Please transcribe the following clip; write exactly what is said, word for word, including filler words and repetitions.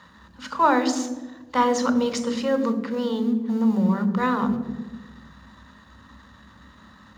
Of course, that is what makes the field look green and the moor brown.